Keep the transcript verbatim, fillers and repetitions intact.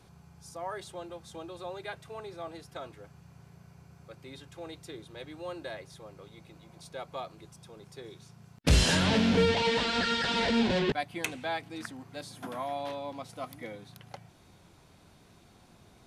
Sorry, Swindle. Swindle's only got twenties on his Tundra. But these are twenty-twos. Maybe one day, Swindle, you can, you can step up and get to twenty-twos. Back here in the back, these are, this is where all my stuff goes.